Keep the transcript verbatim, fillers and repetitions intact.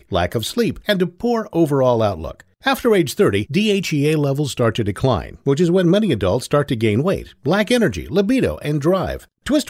lack of sleep, and a poor overall outlook. After age thirty, D H E A levels start to decline, which is when many adults start to gain weight, lack energy, libido, and drive. Twist